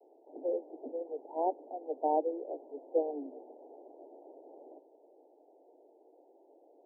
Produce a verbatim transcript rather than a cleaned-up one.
goes between the top and the body of the stone.